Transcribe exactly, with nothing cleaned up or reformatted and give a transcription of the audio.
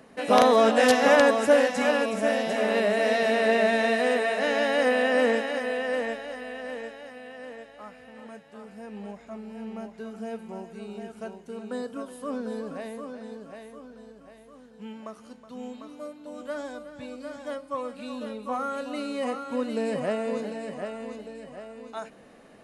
दौलत सजी है अहमद है मोहम्मद है वही खत्म रसूल है मखदूम मुरब्बी है वही वाली कुल है।